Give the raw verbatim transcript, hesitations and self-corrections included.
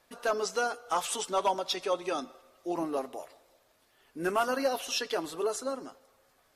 Bittamizda afsus, nadomat chekadigan o'rinlar bor. Nimalarga afsus chekamiz bilasizlarmi?